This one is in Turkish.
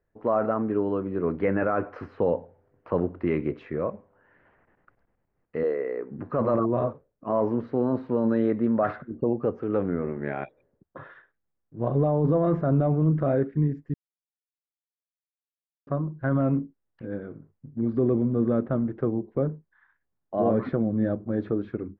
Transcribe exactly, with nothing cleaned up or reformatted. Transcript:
tavuklardan biri olabilir o. General Tso tavuk diye geçiyor. Ee, bu kadar Vallahi, ağzım sulana sulana yediğim başka bir tavuk hatırlamıyorum yani. vallahi o zaman senden bunun tarifini istiyorsan hemen e, buzdolabımda zaten bir tavuk var. Bu Abi akşam onu yapmaya çalışırım.